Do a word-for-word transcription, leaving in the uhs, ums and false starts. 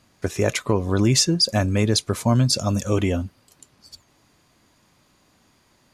for theatrical releases and made his performance on the Odeon.